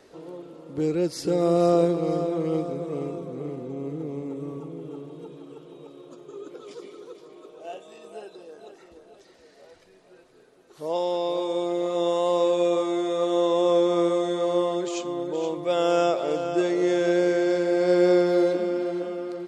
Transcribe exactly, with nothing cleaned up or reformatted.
برسالة